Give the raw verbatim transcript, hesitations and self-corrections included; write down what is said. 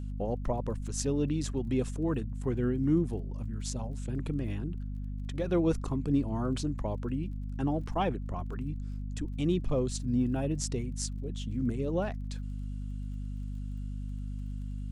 All proper facilities will be afforded for the removal of yourself and command, together with company arms and property, and all private property, to any post in the United States which you may elect.